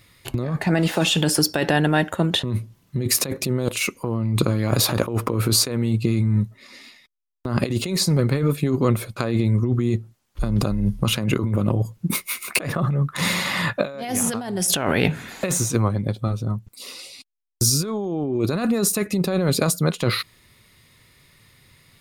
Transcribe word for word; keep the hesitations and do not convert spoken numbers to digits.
Ne? Kann man nicht vorstellen, dass das bei Dynamite kommt. Hm. Mixed Tag Team Match und äh, ja, ist halt Aufbau für Sammy gegen na, Eddie Kingston beim Pay-Per-View und für Ty gegen Ruby und dann wahrscheinlich irgendwann auch. Keine Ahnung. Äh, ja, es ja. ist immer eine Story. Es ist immerhin etwas, ja. So, dann hatten wir das Tag Team Title, das erste Match der